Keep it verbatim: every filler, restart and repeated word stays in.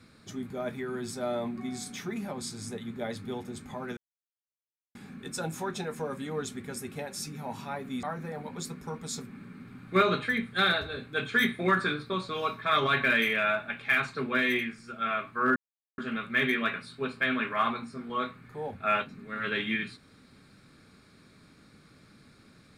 What we've got here is um, these tree houses that you guys built as part of. It's unfortunate for our viewers because they can't see how high these are. They and what was the purpose of? Well, the tree uh, the, the tree forts is supposed to look kind of like a uh, a Castaways uh, version of maybe like a Swiss Family Robinson look. Cool. Uh, where they use